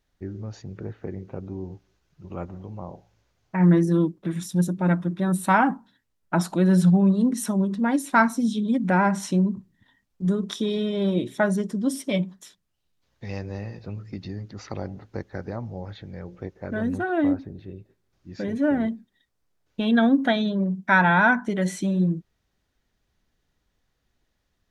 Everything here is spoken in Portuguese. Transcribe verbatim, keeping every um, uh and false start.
mesmo assim preferem estar do, do lado do mal. Ah, mas eu, se você parar para pensar, as coisas ruins são muito mais fáceis de lidar, assim, do que fazer tudo certo. É, né? Tanto que dizem que o salário do pecado é a morte, né? O pecado é Pois muito é, fácil de, de ser pois é. feito. Quem não tem caráter, assim,